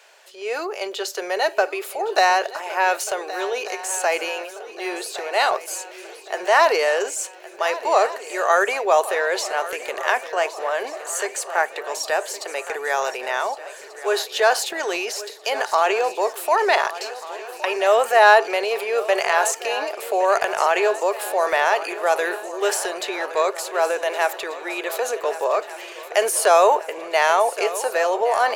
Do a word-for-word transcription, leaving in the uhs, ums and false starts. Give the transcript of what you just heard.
You in just a minute, but before that, I have some really exciting news to announce, and that is my book, You're Already a Wealth Heiress, Now Think and Act Like One, Six Practical Steps to Make It a Reality Now, was just released in audiobook format. I know that many of you have been asking for an audiobook format. You'd rather listen to your books rather than have to read a physical book. And so now it's available on